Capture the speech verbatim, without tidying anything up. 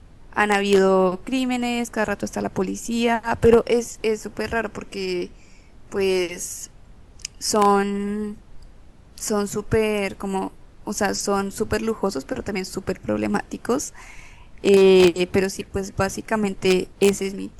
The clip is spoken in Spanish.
Han habido crímenes, cada rato está la policía, pero es es súper raro porque pues son son súper como, o sea, son súper lujosos, pero también súper problemáticos. Eh, pero sí, pues básicamente ese es mi